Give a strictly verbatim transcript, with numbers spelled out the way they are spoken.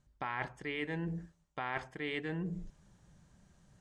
paardrijden, paardrijden